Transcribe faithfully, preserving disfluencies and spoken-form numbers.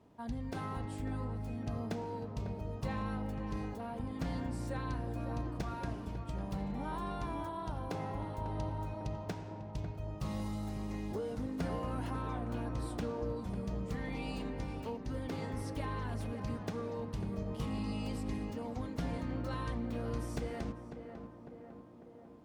Finding our truth in a hope of doubt, lying inside our quiet drama. Wearing your heart like a stolen dream, opening skies with your broken keys. No one can blind us.